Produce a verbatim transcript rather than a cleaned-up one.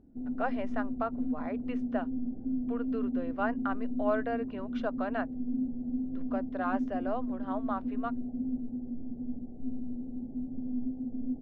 म्हाका हें सांगपाक वायट दिसता, पूण दुर्दैवान आमी ऑर्डर घेवंक शकनात. तुका त्रास जालो म्हूण हांव माफी माग